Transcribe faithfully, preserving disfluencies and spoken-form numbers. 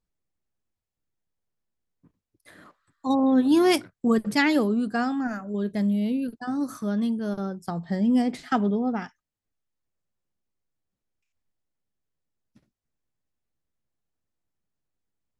哦，因为我家有浴缸嘛，我感觉浴缸和那个澡盆应该差不多吧。